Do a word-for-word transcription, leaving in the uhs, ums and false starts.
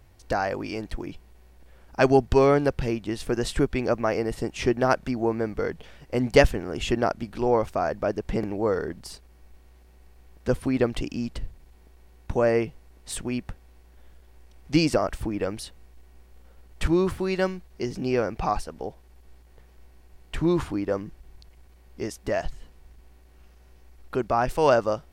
die-we int-we. I will burn the pages, for the stripping of my innocence should not be remembered, and definitely should not be glorified by the pen words. The freedom to eat, play, sweep. These aren't freedoms. True freedom is near impossible. True freedom is death. Goodbye forever.